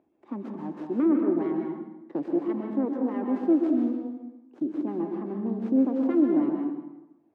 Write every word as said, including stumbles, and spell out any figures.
看起来其乐不完，可是他们做出来的事情体现了他们内心的善良。